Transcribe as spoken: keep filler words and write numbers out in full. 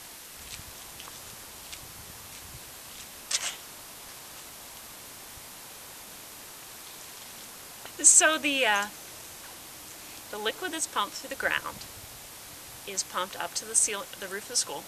So the, uh, the liquid that's pumped through the ground is pumped up to the, seal, the roof of the school.